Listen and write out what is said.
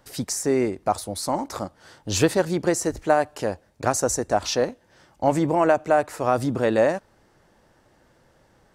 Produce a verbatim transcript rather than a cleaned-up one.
fixée par son centre. Je vais faire vibrer cette plaque grâce à cet archet. En vibrant, la plaque fera vibrer l'air.